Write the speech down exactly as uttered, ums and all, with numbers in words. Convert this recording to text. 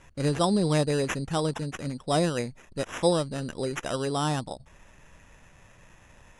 It is only where there is intelligence and inquiry that four of them at least are reliable.